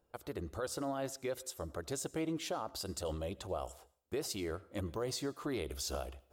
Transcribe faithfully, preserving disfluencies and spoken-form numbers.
Crafted in personalized gifts from participating shops until May twelfth. This year, embrace your creative side.